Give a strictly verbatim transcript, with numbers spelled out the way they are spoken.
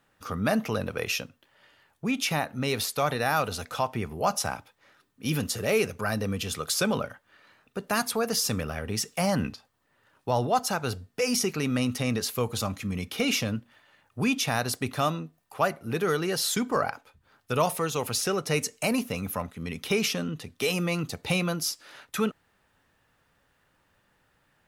incremental innovation. WeChat may have started out as a copy of WhatsApp. Even today, the brand images look similar. But that's where the similarities end. While WhatsApp has basically maintained its focus on communication, WeChat has become quite literally a super app that offers or facilitates anything from communication to gaming to payments to an